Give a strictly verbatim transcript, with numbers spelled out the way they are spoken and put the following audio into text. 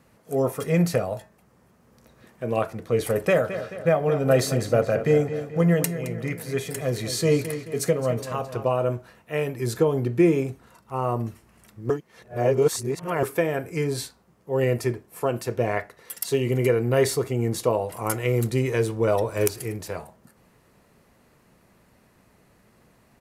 or for Intel, and lock into place right there. Now, one of the nice things about that being, when you're in the A M D position, as you see, it's going to run top to bottom and is going to be, um, uh, this, this fan is oriented front to back, so you're going to get a nice looking install on A M D as well as Intel.